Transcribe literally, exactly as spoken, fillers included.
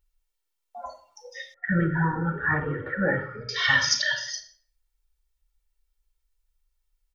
Coming home, a party of tourists passed us.